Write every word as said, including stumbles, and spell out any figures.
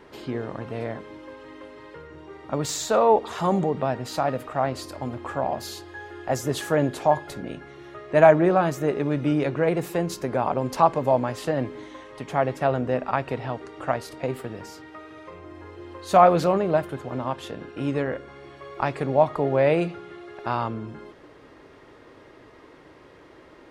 here or there. I was so humbled by the sight of Christ on the cross as this friend talked to me that I realized that it would be a great offense to God, on top of all my sin, to try to tell Him that I could help Christ pay for this. So I was only left with one option. Either I could walk away um,